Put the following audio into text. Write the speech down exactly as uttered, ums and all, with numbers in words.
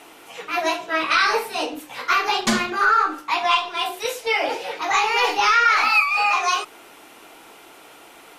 I like my Allisons. I like my mom. I like my sisters. I like my dad. I like...